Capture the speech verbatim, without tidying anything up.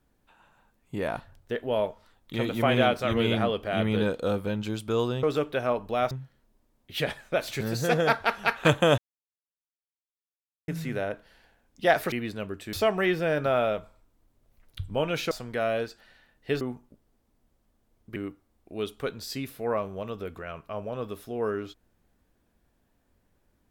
Yeah. They, well, come you, to you find mean, out it's not really mean, the helipad. You mean a Avengers building? Goes up to help blast. Yeah, that's true. I can see that. Yeah, for Phoebe's number two. For some reason, uh, Mona showed some guys. His was putting C four on one of the ground on one of the floors.